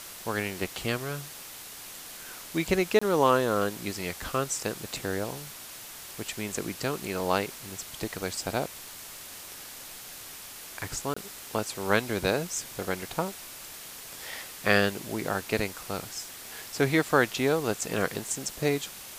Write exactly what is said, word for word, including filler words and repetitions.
We're going to need a camera. We can again rely on using a constant material, which means that we don't need a light in this particular setup. Excellent. Let's render this with the render top. And we are getting close. So here for our geo, let's in our instance page,